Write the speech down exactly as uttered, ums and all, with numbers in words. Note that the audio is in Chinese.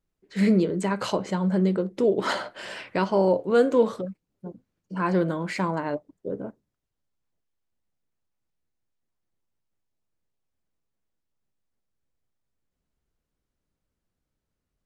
就是你们家烤箱它那个度，然后温度和它就能上来了，我觉得。